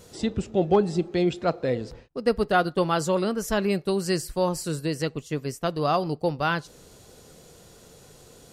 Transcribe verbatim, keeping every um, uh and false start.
municípios com bom desempenho e estratégias. O deputado Tomás Holanda salientou os esforços do Executivo Estadual no combate